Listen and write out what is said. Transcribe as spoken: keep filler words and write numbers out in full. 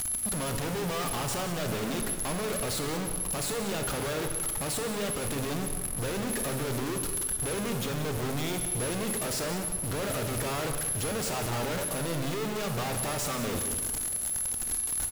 માધ્યમોમાં આસામના દૈનિક અમર અસોમ, અસોમિયા ખબર, અસોમિયા પ્રતિદિન, દૈનિક અગ્રદૂત, દૈનિક જન્મભૂમિ, દૈનિક અસમ, ગણ અધિકાર, જનસાધારણ અને નિયોમિયા વાર્તા સામેલ.